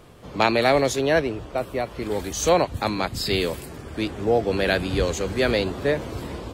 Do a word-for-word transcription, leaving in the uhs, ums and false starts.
Ma me l'avevano segnalato in tanti altri luoghi. Sono a Mazzeo, qui luogo meraviglioso ovviamente,